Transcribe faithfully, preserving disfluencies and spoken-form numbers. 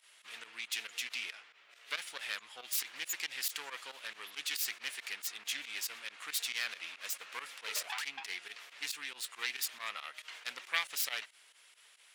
in the region of Judea. Bethlehem holds significant historical and religious significance in Judaism and Christianity as the birthplace of King David, Israel's greatest monarch, and the prophesied